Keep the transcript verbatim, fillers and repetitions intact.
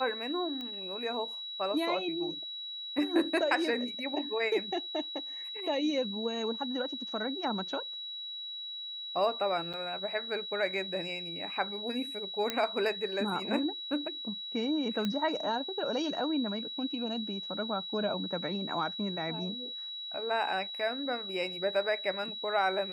منهم يقول يا اهو خلاص يا تقفي جون عيني. عشان طيب. يجيبوا جوان. طيب و- ولحد دلوقتي بتتفرجي على ماتشات؟ اه طبعا انا بحب الكوره جدا، يعني حببوني في الكوره ولاد اللذينه. معقولة؟ اوكي، طب دي حاجة على فكرة قليل قوي ان ما يكون في بنات بيتفرجوا على الكورة او متابعين او عارفين اللاعبين. لا انا كمان ب- يعني بتابع كمان كوره عالميه